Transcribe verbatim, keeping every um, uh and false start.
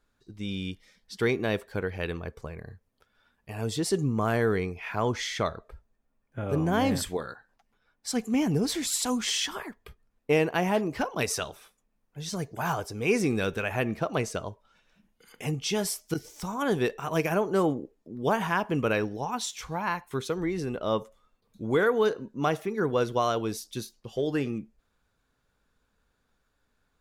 the straight knife cutter head in my planer, and I was just admiring how sharp oh, the knives man. were. It's like, man, those are so sharp. And I hadn't cut myself. I was just like, wow, it's amazing though that I hadn't cut myself. And just the thought of it, like, I don't know what happened, but I lost track for some reason of where what my finger was while I was just holding